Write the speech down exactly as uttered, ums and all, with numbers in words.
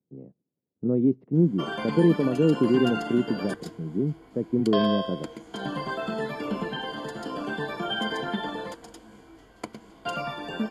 Но есть книги, которые помогают уверенно встретить завтрашний день, каким бы он ни оказался.